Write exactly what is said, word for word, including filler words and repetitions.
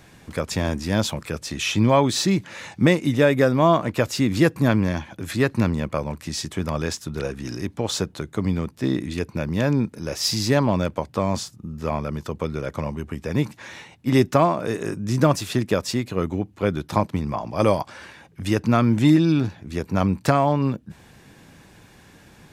Le quartier indien, son quartier chinois aussi, mais il y a également un quartier vietnamien, vietnamien pardon, qui est situé dans l'est de la ville. Et pour cette communauté vietnamienne, la sixième en importance dans la métropole de la Colombie-Britannique, il est temps d'identifier le quartier qui regroupe près de trente mille membres. Alors, Vietnamville, Vietnamtown,